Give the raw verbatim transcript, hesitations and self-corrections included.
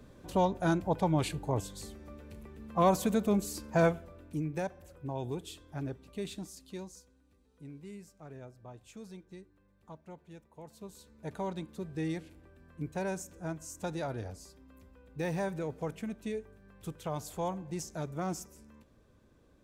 control and automation courses. Our students have in-depth knowledge and application skills in these areas by choosing the appropriate courses according to their interest and study areas. They have the opportunity to transform this advanced